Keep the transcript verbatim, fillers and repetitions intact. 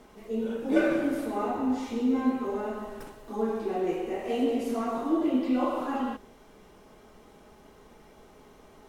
In bunten Farben schimmern da Goldlalette. Ein, es war gut in Glocker.